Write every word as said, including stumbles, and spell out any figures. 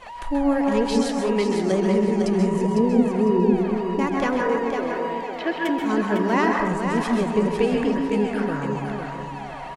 Poor anxious woman lay into his room, sat down, sat down, took him on her lap as if he had been a baby and cried.